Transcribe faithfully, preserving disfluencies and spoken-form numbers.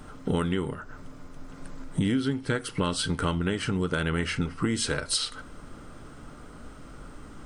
or newer. Using TextPlus in combination with animation presets.